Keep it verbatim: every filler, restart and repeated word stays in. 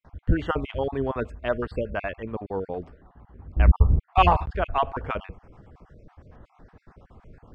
Pretty sure I'm the only one that's ever said that in the world. Ever. Oh, it's got uppercutted.